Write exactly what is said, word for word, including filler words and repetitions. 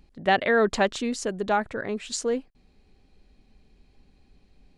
"Did that arrow touch you?" said the doctor anxiously.